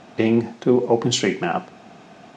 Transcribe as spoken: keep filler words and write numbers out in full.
Ding to OpenStreetMap.